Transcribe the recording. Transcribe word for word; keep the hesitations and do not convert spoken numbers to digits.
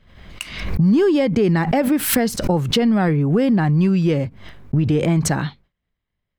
New Year Day na every first of January wey na New Year we dey enter.